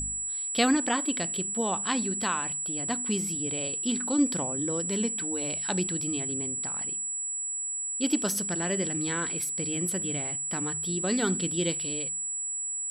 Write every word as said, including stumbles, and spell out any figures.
che è una pratica che può aiutarti ad acquisire il controllo delle tue abitudini alimentari. Io ti posso parlare della mia esperienza diretta, ma ti voglio anche dire che